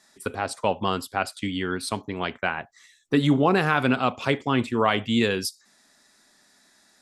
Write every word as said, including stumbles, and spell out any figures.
the past twelve months, past two years, something like that, that you want to have an, a pipeline to your ideas